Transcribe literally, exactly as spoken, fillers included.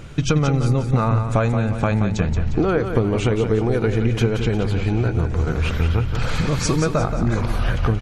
Liczymy znów na fajny, fajny dzień. No jak pan marszałek obejmuje, to się liczy raczej na coś innego, powiem szczerze. No w sumie tak.